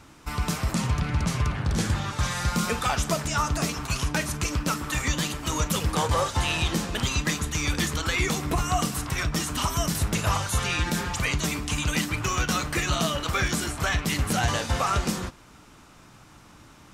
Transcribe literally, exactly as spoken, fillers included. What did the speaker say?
Im Kaspertheater hing ich als Kind natürlich nur zum Gabardin. Mein Lieblingstier ist der Leopard, der ist hart, der hat Stil. Später im Kino ist mich nur der Killer, der Böseste in seinem Bann.